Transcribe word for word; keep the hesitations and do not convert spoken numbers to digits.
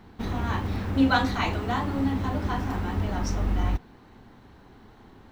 ค่ะมีวางขายตรงด้านนู้นนะคะลูกค้าสามารถไปรับชมได้